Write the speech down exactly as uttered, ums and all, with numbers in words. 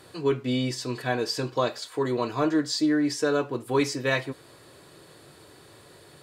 would be some kind of Simplex forty-one hundred series setup with voice evacuation.